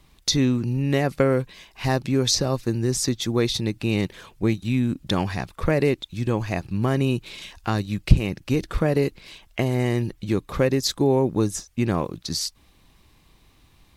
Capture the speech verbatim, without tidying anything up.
to never have yourself in this situation again where you don't have credit, you don't have money, uh, you can't get credit, and your credit score was, you know, just